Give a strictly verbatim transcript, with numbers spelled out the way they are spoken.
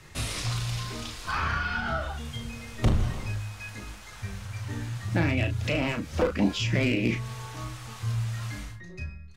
Not a damn fucking tree.